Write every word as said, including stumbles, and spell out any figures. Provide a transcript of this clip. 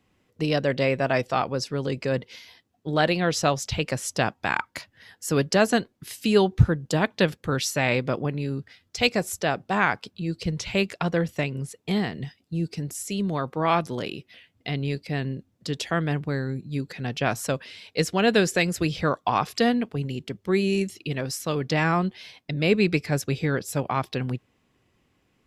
the other day that I thought was really good. Letting ourselves take a step back. So it doesn't feel productive per se, but when you take a step back, you can take other things in. You can see more broadly, and you can determine where you can adjust. So it's one of those things we hear often. We need to breathe, you know, slow down. And maybe because we hear it so often, we